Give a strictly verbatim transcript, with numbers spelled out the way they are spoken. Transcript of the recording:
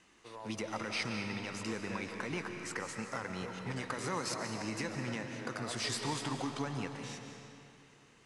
Видя обращенные на меня взгляды моих коллег из Красной Армии, мне казалось, они глядят на меня, как на существо с другой планеты.